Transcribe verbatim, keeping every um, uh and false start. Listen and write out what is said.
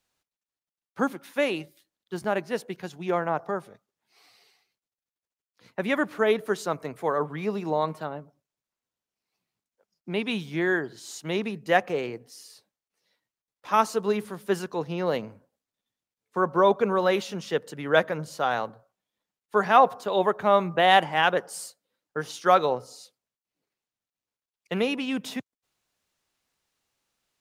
Perfect faith does not exist because we are not perfect. Have you ever prayed for something for a really long time? Maybe years, maybe decades, possibly for physical healing, for a broken relationship to be reconciled, for help to overcome bad habits or struggles. And maybe you too